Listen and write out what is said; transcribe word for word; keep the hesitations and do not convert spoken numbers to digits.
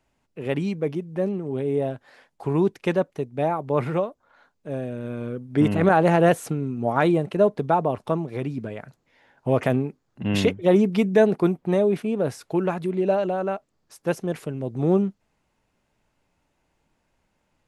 غريبة جدا، وهي كروت كده بتتباع بره، آه، بيتعمل امم. عليها رسم معين كده، وبتتباع بأرقام غريبة يعني. هو كان شيء امم. غريب جدا، كنت ناوي فيه، بس كل واحد يقول لي لا لا لا، استثمر في المضمون.